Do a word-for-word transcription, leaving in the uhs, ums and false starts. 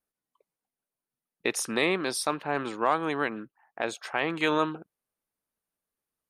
Its name is sometimes wrongly written as Triangulum